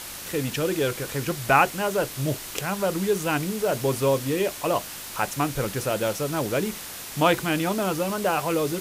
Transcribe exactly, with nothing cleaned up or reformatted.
خدیچا رو گرفت. خدیچا بد نزد، محکم و روی زمین زد با زاویه، حالا حتما پنالتی صد درصد نبود، ولی مایک منیان به نظر من در حال حاضر